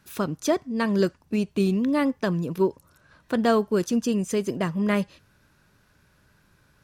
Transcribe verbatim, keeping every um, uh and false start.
phẩm chất, năng lực, uy tín ngang tầm nhiệm vụ. Phần đầu của chương trình Xây dựng Đảng hôm nay,